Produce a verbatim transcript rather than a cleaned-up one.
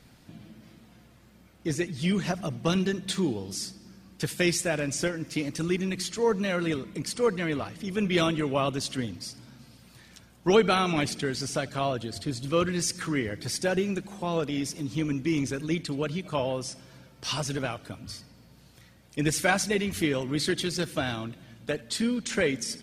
is that you have abundant tools to face that uncertainty and to lead an extraordinarily, extraordinary life, even beyond your wildest dreams. Roy Baumeister is a psychologist who's devoted his career to studying the qualities in human beings that lead to what he calls positive outcomes. In this fascinating field, researchers have found that two traits